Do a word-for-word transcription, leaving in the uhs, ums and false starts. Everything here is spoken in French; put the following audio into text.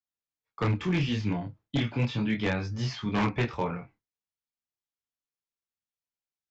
Comme tous les gisements, il contient du gaz dissous dans le pétrole.